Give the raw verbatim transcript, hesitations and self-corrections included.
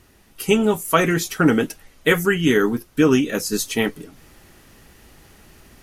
King of Fighters tournament every year with Billy as his champion.